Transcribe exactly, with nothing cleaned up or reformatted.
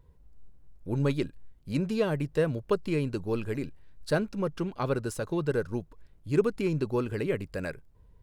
உண்மையில், இந்தியா அடித்த முப்பத்தி ஐந்து கோல்களில் சந்த் மற்றும் அவரது சகோதரர் ரூப் இருபத்தி ஐந்து கோல்களை அடித்தனர்.